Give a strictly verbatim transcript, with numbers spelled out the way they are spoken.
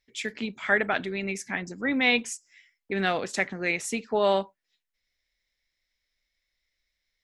tricky part about doing these kinds of remakes, even though it was technically a sequel,